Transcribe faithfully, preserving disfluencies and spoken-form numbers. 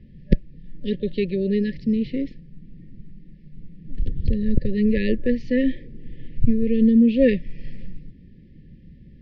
Ir kokie gyvūnai naktiniai išeis. Tai, kadangi Alpėse jų yra nemažai.